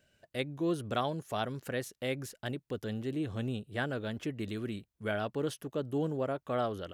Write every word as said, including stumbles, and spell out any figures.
Eggoz brown farm fresh eggs आनी Patanjali honey ह्या नगांची डिलिव्हरी वेळापरस तुका दोन वरां कळाव जाला.